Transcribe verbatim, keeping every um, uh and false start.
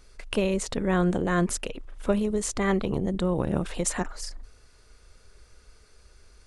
gazed around the landscape, for he was standing in the doorway of his house.